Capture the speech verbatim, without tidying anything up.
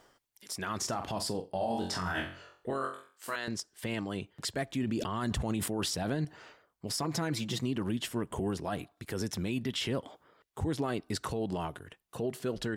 It's nonstop hustle all the time. Work, friends, family, expect you to be on twenty-four seven. Well, sometimes you just need to reach for a Coors Light because it's made to chill. Coors Light is cold lagered, cold filtered,